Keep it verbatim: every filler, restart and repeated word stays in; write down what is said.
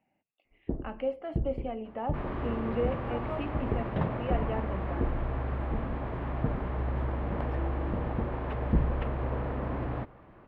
Aquesta especialitat tingué èxit i s'enfortí al llarg del temps.